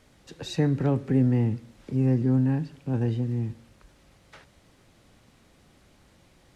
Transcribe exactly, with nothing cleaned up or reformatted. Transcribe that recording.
Sempre el primer, i de llunes, la de gener.